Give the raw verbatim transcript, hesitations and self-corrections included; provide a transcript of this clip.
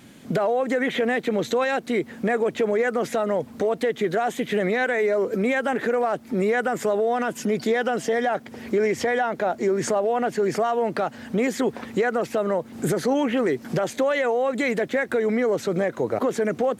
Da ovdje više nećemo stojati, nego ćemo jednostavno poteći drastične mjere, jer nijedan Hrvat, nijedan Slavonac, niti jedan seljak ili seljanka ili Slavonac ili Slavonka nisu jednostavno zaslužili da stoje ovdje i da čekaju milost od nekoga. Ako se ne